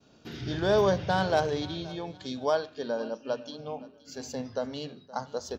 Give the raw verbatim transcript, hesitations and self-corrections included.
Y luego están las de iridium, que igual que la de la platino, sesenta mil hasta